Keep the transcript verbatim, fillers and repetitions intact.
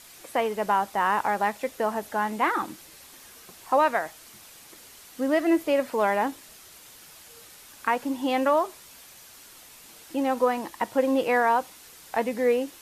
excited about that. Our electric bill has gone down. However, we live in the state of Florida. I can handle, you know, going, putting the air up a degree